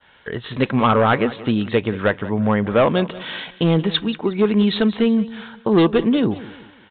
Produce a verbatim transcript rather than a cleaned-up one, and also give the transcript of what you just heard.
This is Nick Mataragis, the Executive Director of Memoriam Development, and this week we're giving you something a little bit new.